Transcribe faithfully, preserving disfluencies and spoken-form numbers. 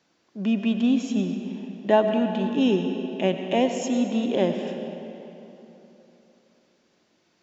B B D C, W D A, and S C D F.